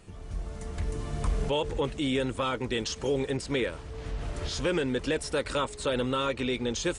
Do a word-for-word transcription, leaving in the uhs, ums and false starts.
Bob und Ian wagen den Sprung ins Meer, schwimmen mit letzter Kraft zu einem nahegelegenen Schiff